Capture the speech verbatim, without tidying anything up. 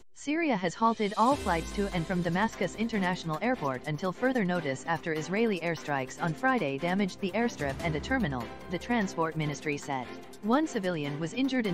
Syria has halted all flights to and from Damascus International Airport until further notice after Israeli airstrikes on Friday damaged the airstrip and a terminal, the transport ministry said. One civilian was injured in